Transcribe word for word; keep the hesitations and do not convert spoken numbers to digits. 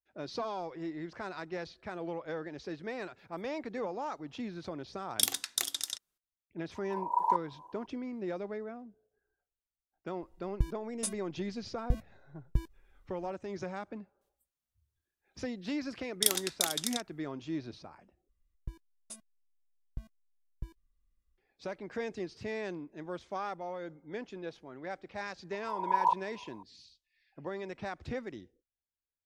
Uh, Saul, he, he was kind of, I guess, kind of a little arrogant. It says, man, a man could do a lot with Jesus on his side. And his friend goes, don't you mean the other way around? Don't, don't, don't we need to be on Jesus' side for a lot of things to happen? See, Jesus can't be on your side. You have to be on Jesus' side. Second Corinthians ten and verse five, I already mentioned this one. We have to cast down imaginations and bring into captivity